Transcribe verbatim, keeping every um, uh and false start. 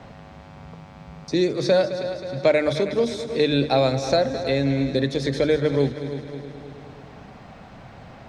Sí, o sea, para nosotros el avanzar en derechos sexuales y reproductivos